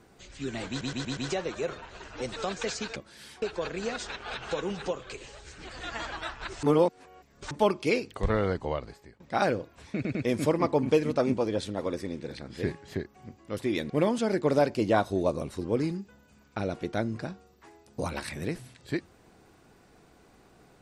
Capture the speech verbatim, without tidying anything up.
Y una hebilla de hierro. Entonces sí que corrías por un porqué. Bueno, ¿por qué? Correr de cobardes, tío. Claro. En forma con Pedro también podría ser una colección interesante. ¿eh? Sí, sí. Lo estoy viendo. Bueno, vamos a recordar que ya ha jugado al futbolín, a la petanca o al ajedrez. Sí.